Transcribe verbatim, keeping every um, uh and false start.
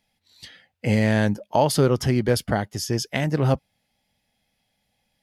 And also it'll tell you best practices, and it'll help